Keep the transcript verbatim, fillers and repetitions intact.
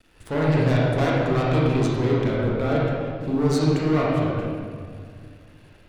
For he had quite plundered his great appetite, he was interrupted.